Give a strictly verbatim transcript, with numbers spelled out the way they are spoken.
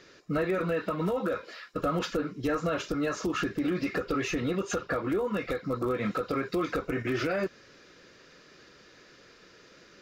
Наверное, это много, потому что я знаю, что меня слушают и люди, которые еще не воцерковленные, как мы говорим, которые только приближают